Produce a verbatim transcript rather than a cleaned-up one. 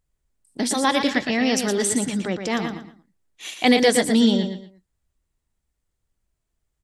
There's a lot of different areas where listening can break down. And it doesn't mean